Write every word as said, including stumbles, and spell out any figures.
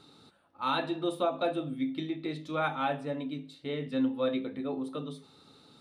आज दोस्तों आपका जो वीकली टेस्ट हुआ है आज यानी कि छह जनवरी का, ठीक है, उसका दोस्तों